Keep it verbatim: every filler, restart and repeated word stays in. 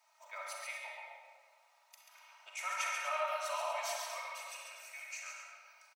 God's people. The Church of God is always looked to the future.